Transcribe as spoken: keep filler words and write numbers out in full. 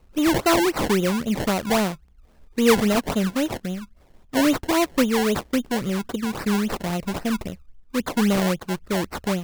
He responded to them and shot well. He was an excellent horseman, and his tall figure was frequently to be seen astride his hunter, which he managed with great skill.